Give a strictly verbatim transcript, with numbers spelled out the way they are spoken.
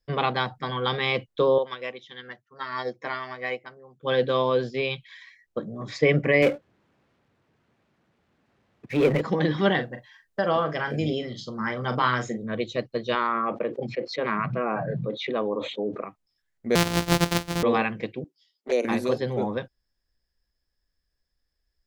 Bradatta non la metto, magari ce ne metto un'altra, magari cambio un po' le dosi, poi non sempre viene come dovrebbe, però a grandi Ok. linee, insomma, hai una base di una ricetta già preconfezionata e poi ci lavoro sopra. Beh, Provare anche tu, beh, il fare cose risotto, nuove.